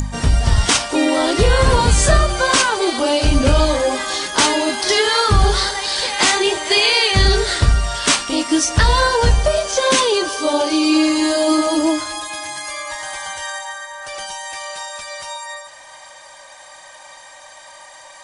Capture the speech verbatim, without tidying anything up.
While you are so far away, no, I would do anything, because I would be dying for you.